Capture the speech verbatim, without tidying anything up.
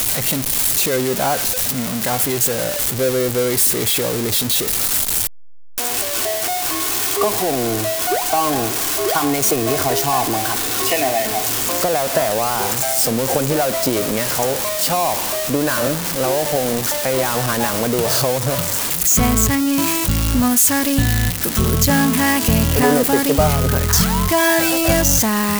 I can assure you that you know, Gavi is a very, very special relationship. ก็คงต้องทำในสิ่งที่เขาชอบมั้งครับเช่นอะไรครับก็แล้วแต่ว่าสมมุติคนที่เราจีบเงี้ยเขาชอบดูหนังเราก็คงพยายามหาหนังมาดูเขาไปดูเน็ตฟลิกซ์ที่บ้าน